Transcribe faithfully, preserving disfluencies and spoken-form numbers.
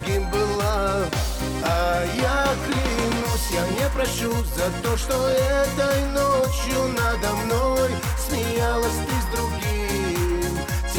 кем была. А я клянусь, я не прощу за то, что этой ночью надо мной смеялась ты с другим.